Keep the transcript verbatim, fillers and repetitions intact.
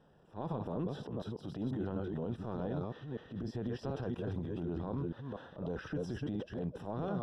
Pfarrverband, und zu dem gehören die neun Pfarreien, die bisher die Stadtteilkirchen gebildet haben. An der Spitze steht ein Pfarrer,